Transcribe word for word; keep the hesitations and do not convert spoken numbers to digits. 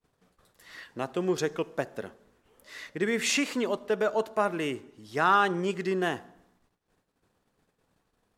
Na tomu řekl Petr: Kdyby všichni od tebe odpadli, já nikdy ne.